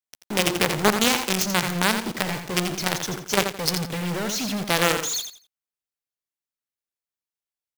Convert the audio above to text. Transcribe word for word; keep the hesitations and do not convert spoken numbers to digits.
La hiperbúlia és normal i caracteritza els subjectes emprenedors i lluitadors.